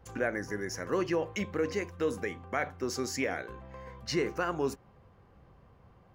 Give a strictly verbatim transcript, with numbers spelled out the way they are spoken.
planes de desarrollo y proyectos de impacto social. Llevamos